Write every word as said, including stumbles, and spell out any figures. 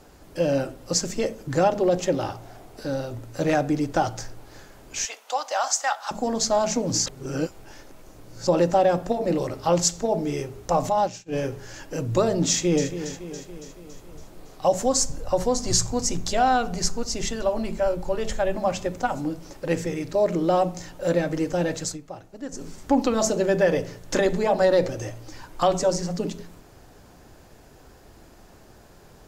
o să fie gardul acela reabilitat. Și toate astea acolo s-a ajuns. Soletarea pomilor, alți pomi, pavaj, bănci. Au fost, au fost discuții, chiar discuții și de la unii colegi care nu mă așteptam, referitor la reabilitarea acestui parc. Vedeți, punctul nostru de vedere, trebuia mai repede. Alții au zis atunci,